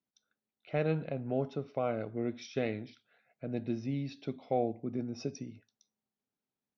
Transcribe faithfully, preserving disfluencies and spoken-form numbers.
Cannon and mortar fire were exchanged and the disease took hold within the city.